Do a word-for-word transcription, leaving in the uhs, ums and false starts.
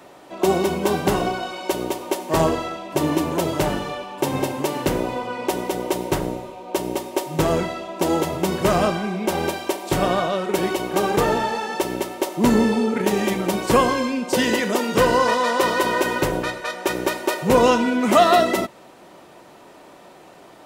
원한